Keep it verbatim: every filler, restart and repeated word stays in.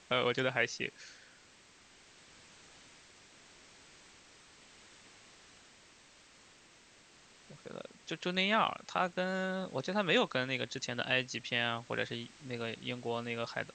呃，我觉得还行。我觉得就就那样儿，他跟我觉得他没有跟那个之前的埃及片啊，或者是那个英国那个海盗